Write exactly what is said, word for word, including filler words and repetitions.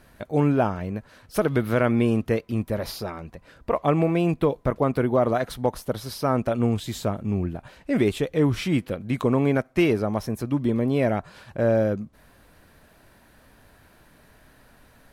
online sarebbe veramente interessante, però al momento per quanto riguarda Xbox trecentosessanta non si sa nulla. Invece è uscita, dico non in attesa ma senza dubbio in maniera eh,